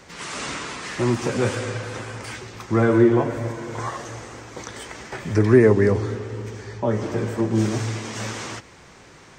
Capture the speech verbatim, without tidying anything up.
Let me take the rear wheel off. The rear wheel? Oh, you can take the front wheel off.